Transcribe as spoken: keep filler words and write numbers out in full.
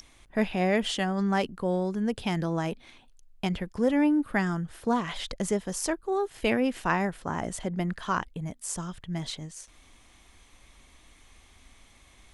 Her hair shone like gold in the candlelight, and her glittering crown flashed as if a circle of fairy fireflies had been caught in its soft meshes.